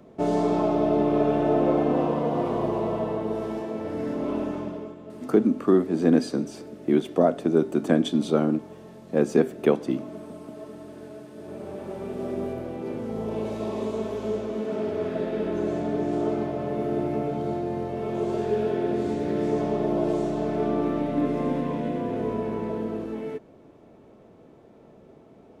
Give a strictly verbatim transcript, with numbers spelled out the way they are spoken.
He couldn't prove his innocence. He was brought to the detention zone as if guilty.